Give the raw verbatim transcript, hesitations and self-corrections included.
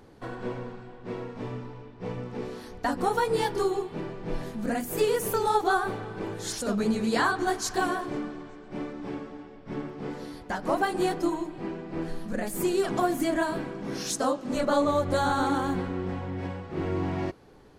Такого нету в России слова, чтобы не в яблочко. Такого нету в России озера, чтоб не болото.